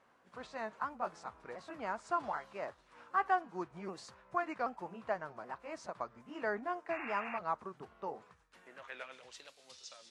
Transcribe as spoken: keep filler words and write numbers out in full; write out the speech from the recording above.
percent ang bagsak presyo niya sa market. At ang good news, pwede kang kumita ng malaki sa pagdi-dealer ng kanyang mga produkto. Kailangan lang ko sila pumunta sa amin.